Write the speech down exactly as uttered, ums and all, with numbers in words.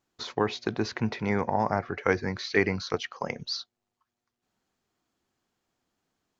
was forced to discontinue all advertising stating such claims.